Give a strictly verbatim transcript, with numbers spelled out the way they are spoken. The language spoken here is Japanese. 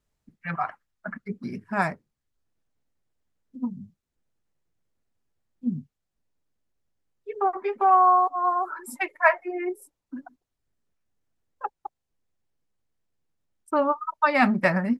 では、比較的、はい。うん。うん。ピンポンピンポーン、正解です。そのままや、みたいなね。